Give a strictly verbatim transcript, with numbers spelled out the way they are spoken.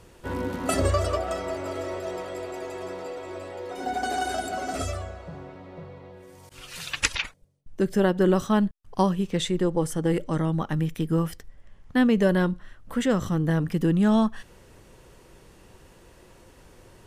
دکتر عبدالله خان آهی کشید و با صدای آرام و عمیقی گفت: نمیدانم کجا خواندم که دنیا